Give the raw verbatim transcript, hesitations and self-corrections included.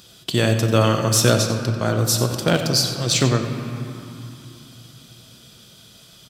kiejted a, a Sales Autopilot szoftvert, az, az sokat